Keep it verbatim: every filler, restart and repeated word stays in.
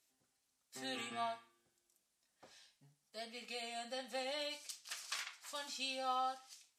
für immer. Denn wir gehen den Weg von hier